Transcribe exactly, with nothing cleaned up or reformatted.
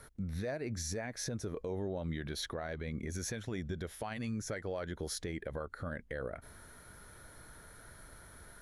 That exact sense of overwhelm you're describing is essentially the defining psychological state of our current era.